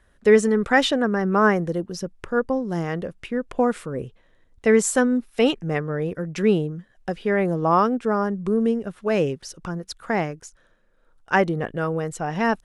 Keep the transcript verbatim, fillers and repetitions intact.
There is an impression on my mind that it was a purple land of pure porphyry. There is some faint memory or dream of hearing a long-drawn booming of waves upon its crags. I do not know whence I have